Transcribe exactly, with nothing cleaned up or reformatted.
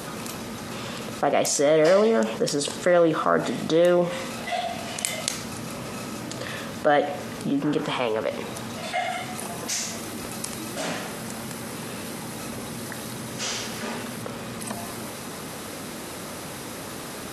Like I said earlier, this is fairly hard to do, but you can get the hang of it.